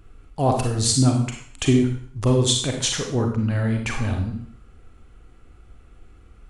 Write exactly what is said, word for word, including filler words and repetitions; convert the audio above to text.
Author's note to those extraordinary twin